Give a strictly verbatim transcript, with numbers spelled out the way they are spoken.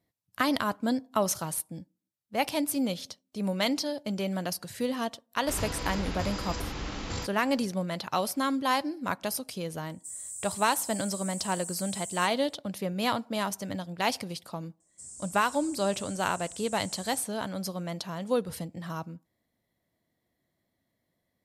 Einatmen, ausrasten. Wer kennt sie nicht? Die Momente, in denen man das Gefühl hat, alles wächst einem über den Kopf. Solange diese Momente Ausnahmen bleiben, mag das okay sein. Doch was, wenn unsere mentale Gesundheit leidet und wir mehr und mehr aus dem inneren Gleichgewicht kommen? Und warum sollte unser Arbeitgeber Interesse an unserem mentalen Wohlbefinden haben?